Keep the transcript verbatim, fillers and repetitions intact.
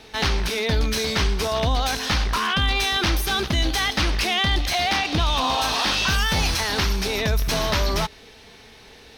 And hear me roar. I am something that you can't ignore. I am here for